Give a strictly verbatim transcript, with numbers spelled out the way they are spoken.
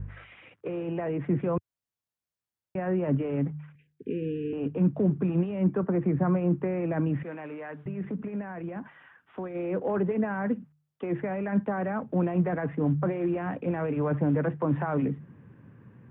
Eh, la decisión de ayer, eh, en cumplimiento precisamente de la misionalidad disciplinaria, fue ordenar que se adelantara una indagación previa en averiguación de responsables.